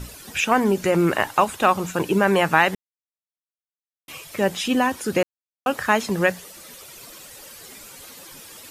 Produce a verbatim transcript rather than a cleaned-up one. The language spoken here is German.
Schon mit dem Auftauchen von immer mehr weiblichen gehört Sheila zu den erfolgreichen Rap